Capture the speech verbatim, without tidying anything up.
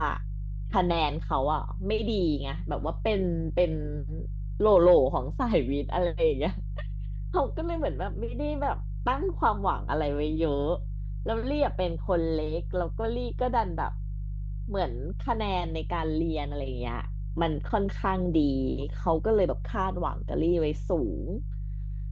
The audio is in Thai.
คะแนนเขาอะไม่ดีไงแบบว่าเป็นเป็นโลโลของสายวิทย์อะไรอย่างเงี้ยเขาก็เลยเหมือนแบบไม่ได้แบบตั้งความหวังอะไรไว้เยอะแล้วเรียกเป็นคนเล็กแล้วก็ลี่ก็ดันแบบเหมือนคะแนนในการเรียนอะไรอย่างเงี้ยมันค่อนข้างดีเขาก็เลยแบบคาดหวังกับลี่ไว้สูง